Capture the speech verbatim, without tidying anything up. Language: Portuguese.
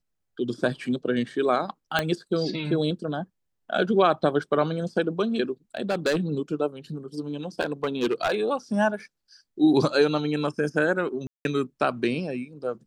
tudo certinho pra gente ir lá. Aí nisso que eu, que eu entro, né? Aí eu digo, ah, tava esperando o menino sair do banheiro. Aí dá dez minutos, dá vinte minutos, o menino não sai no banheiro. Aí eu, assim, era... O, eu na minha inocência era, o menino tá bem ainda,